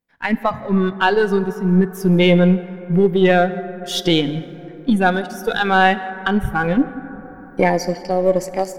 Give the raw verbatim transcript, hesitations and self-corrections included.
Einfach um alle so ein bisschen mitzunehmen, wo wir stehen. Isa, möchtest du einmal anfangen? Ja, also ich glaube, das erste